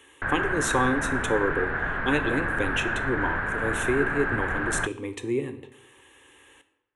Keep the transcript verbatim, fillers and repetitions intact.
Finding the silence intolerable, I at length ventured to remark that I feared he had not understood me to the end.